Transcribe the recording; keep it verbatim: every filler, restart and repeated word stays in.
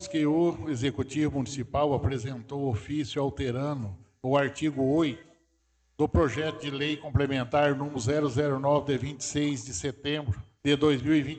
que o Executivo Municipal apresentou ofício alterando o artigo oito do projeto de lei complementar número zero zero nove, de vinte e seis de setembro de dois mil e vinte